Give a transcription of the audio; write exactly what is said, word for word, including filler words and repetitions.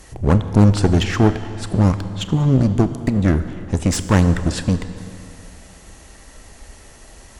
One glimpse of his short, squat, strongly built figure as he sprang to his feet.